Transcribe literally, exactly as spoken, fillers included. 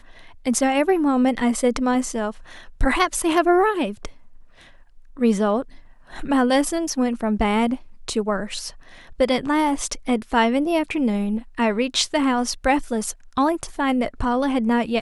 And so every moment I said to myself, perhaps they have arrived. Result, my lessons went from bad to worse. But at last, at five in the afternoon, I reached the house breathless, only to find that Paula had not yet